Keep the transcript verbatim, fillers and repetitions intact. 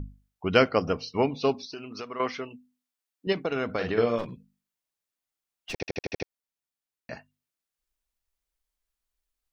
Куда колдовством собственным заброшен? Не пропадем.